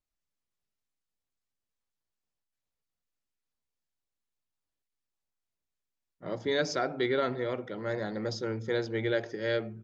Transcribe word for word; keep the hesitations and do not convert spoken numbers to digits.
أو في ناس ساعات بيجيلها انهيار كمان، يعني مثلا في ناس بيجيلها اكتئاب،